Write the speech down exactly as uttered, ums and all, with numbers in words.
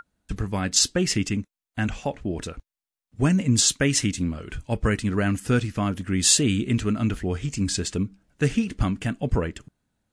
to provide space heating and hot water. When in space heating mode, operating at around thirty-five degrees C into an underfloor heating system, the heat pump can operate